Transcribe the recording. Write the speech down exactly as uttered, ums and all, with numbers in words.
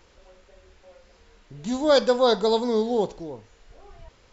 убивай давай головную лодку